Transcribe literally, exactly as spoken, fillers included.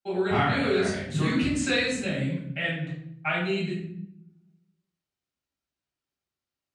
What we're gonna Alright, do is, alright. So you can say his name, and I need